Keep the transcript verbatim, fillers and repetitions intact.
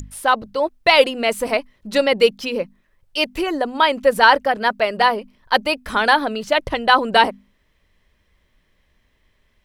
ਸਭ ਤੋਂ ਭੈੜੀ ਮੈੱਸ ਹੈ ਜੋ ਮੈਂ ਦੇਖੀ ਹੈ। ਇੱਥੇ ਲੰਮਾ ਇੰਤਜ਼ਾਰ ਕਰਨਾ ਪੈਂਦਾ ਹੈ ਅਤੇ ਖਾਣਾ ਹਮੇਸ਼ਾ ਠੰਡਾ ਹੁੰਦਾ ਹੈ।